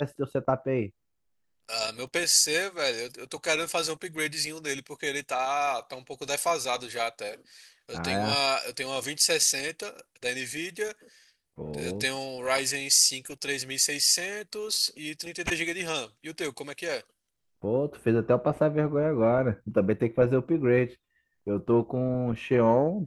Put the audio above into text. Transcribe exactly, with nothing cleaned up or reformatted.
esse teu setup aí? Ah, meu P C, velho, eu, eu tô querendo fazer um upgradezinho nele porque ele tá, tá um pouco defasado já até. Eu tenho Ah, é. uma, eu tenho uma vinte e sessenta da Nvidia, eu Pô. tenho um Ryzen cinco três mil e seiscentos e trinta e dois gigas de RAM. E o teu, como é que é? Pô, tu fez até eu passar vergonha agora. Eu também tem que fazer upgrade. Eu tô com um Xeon